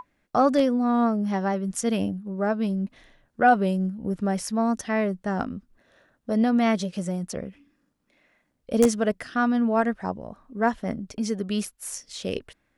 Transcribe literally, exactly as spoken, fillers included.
All day long have I been sitting, rubbing, rubbing with my small tired thumb, but no magic has answered. It is but a common water pebble, roughened into the beast's shape,